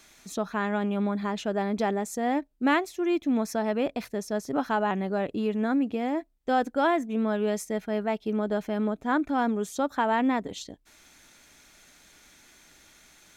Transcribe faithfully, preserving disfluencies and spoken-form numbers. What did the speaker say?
سخنرانی و منحل شدن جلسه، منصوری تو مصاحبه اختصاصی با خبرنگار ایرنا میگه دادگاه از بیماری و استعفای وکیل مدافع متهم تا امروز صبح خبر نداشته.